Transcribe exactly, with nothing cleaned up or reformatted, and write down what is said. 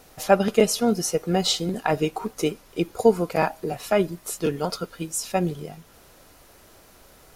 La fabrication de cette machine avait coûté et provoqua la faillite de l'entreprise familiale.